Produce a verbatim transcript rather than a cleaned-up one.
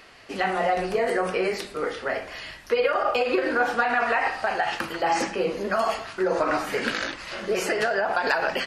y la maravilla de lo que es Birthright. Pero ellos nos van a hablar para las, las que no lo conocen. Les cedo la palabra.